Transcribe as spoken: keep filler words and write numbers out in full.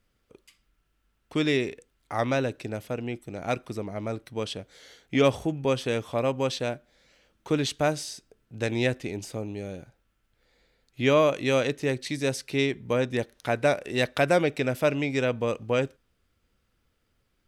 کل عمل که نفر میکنه، هر کدام عمل که باشه، یا خوب باشه یا خراب باشه، کلش پس در نیت انسان میآید. یا یا ایت یک چیزی است که باید یک قدم یک قدمی که نفر میگیره باید